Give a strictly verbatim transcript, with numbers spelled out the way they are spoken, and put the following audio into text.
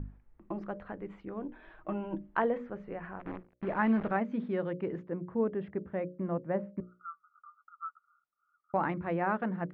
unserer Tradition und alles, was wir haben. Die einunddreißigjährige ist im kurdisch geprägten Nordwesten. Vor ein paar Jahren hat